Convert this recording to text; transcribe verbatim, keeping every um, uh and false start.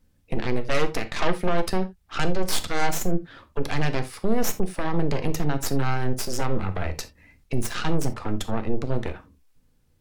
In eine Welt der Kaufleute, Handelsstraßen und einer der frühesten Formen der internationalen Zusammenarbeit, ins Hansekontor in Brügge.